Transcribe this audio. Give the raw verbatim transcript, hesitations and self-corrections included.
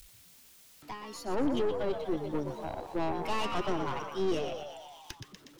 大嫂要去屯門河旺街嗰度買啲嘢